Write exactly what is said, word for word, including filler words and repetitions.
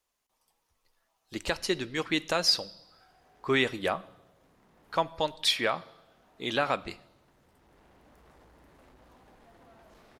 Les quartiers de Murrieta sont Goiria, Kanpantua et Larrabee.